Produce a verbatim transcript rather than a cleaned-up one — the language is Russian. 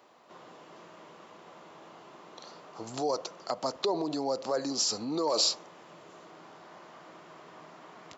вот а потом у него отвалился нос